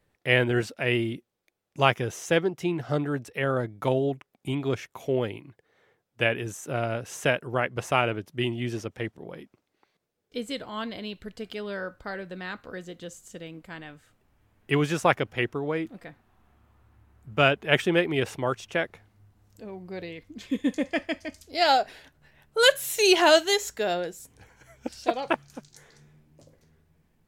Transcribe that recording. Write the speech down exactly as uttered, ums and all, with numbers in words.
and there's a like a seventeen hundreds era gold English coin that is uh, set right beside of it. It's being used as a paperweight. Is it on any particular part of the map, or is it just sitting kind of... It was just like a paperweight. Okay. But actually make me a smarts check. Oh, goody. Yeah. Let's see how this goes. Shut up.